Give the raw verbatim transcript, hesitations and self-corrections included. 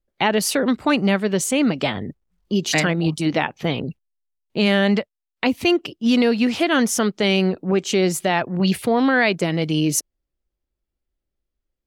at a certain point, never the same again each time you do that thing. And I think, you know, you hit on something, which is that we form our identities